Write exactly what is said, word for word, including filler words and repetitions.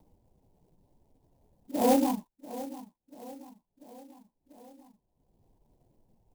Öyle, öyle, öyle, öyle, öyle.